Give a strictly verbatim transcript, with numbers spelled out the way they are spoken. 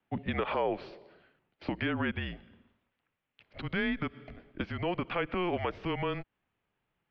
in the house. So get ready. Today, the, as you know, the title of my sermon